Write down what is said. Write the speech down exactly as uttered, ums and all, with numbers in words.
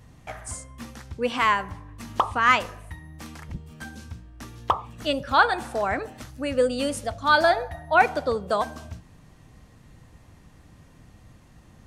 we have five. In colon form, we will use the colon or tutuldok